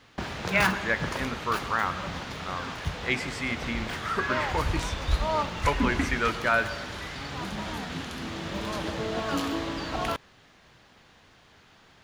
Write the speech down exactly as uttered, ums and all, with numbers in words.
Yeah. Rejected in the first round. Um, A C C teams rejoice. Hopefully we see those guys.